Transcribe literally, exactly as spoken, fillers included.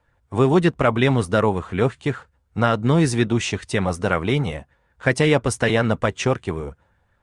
выводит проблему здоровых легких на одной из ведущих тем оздоровления, хотя я постоянно подчеркиваю,